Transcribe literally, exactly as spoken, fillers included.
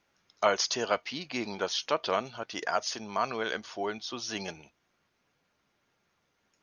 Als Therapie gegen das Stottern hat die Ärztin Manuel empfohlen zu singen.